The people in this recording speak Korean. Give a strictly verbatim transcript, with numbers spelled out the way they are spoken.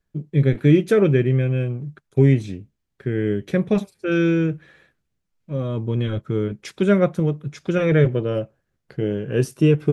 그러니까 그 일자로 내리면은 보이지. 그 캠퍼스 어 뭐냐 그 축구장 같은 것 축구장이라기보다 그